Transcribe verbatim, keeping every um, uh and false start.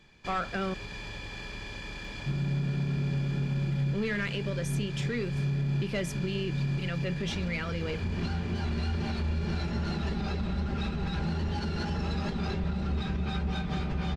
our own. We are not able to see truth because we've, you know, been pushing reality away.